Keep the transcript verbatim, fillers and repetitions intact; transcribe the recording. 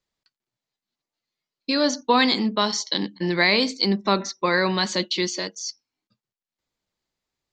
He was born in Boston and raised in Foxborough, Massachusetts.